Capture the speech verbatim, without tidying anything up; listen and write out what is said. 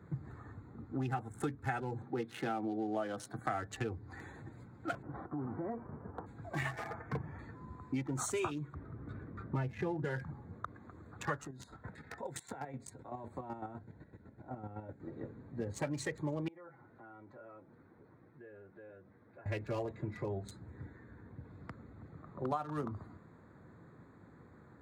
we have a foot pedal which um, will allow us to fire too. You can see my shoulder touches both sides of uh, uh, the seventy-six millimeter and uh, the, the, the hydraulic controls. A lot of room.